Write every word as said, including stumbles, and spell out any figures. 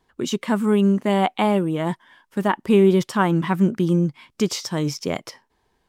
which are covering their area for that period of time haven't been digitised yet.